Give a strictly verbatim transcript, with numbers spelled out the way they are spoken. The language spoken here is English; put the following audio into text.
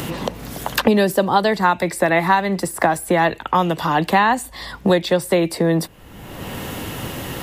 you know, some other topics that I haven't discussed yet on the podcast, which you'll stay tuned